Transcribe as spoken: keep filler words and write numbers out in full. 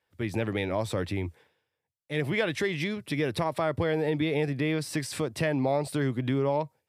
but he's never made an all-star team. And if we got to trade you to get a top five player in the N B A, Anthony Davis, six foot ten monster who could do it all,